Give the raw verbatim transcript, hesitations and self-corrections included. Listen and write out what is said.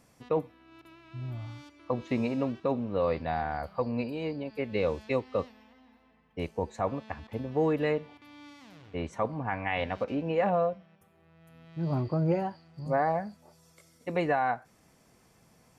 Túc. Không suy nghĩ lung tung rồi là không nghĩ những cái điều tiêu cực thì cuộc sống nó cảm thấy nó vui lên, thì sống hàng ngày nó có ý nghĩa hơn, nó còn có nghĩa. Và thế bây giờ